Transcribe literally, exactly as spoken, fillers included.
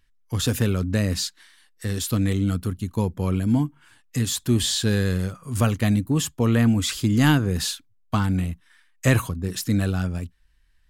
ως εθελοντές στον Ελληνοτουρκικό πόλεμο. Στους Βαλκανικούς πολέμους χιλιάδες πάνε, έρχονται στην Ελλάδα.